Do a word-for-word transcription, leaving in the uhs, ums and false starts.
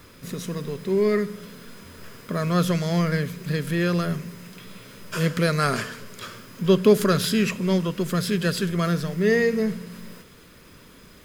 Professora doutora, para nós é uma honra revê-la em plenário. Doutor Francisco, o nome do doutor Francisco de Assis Guimarães Almeida,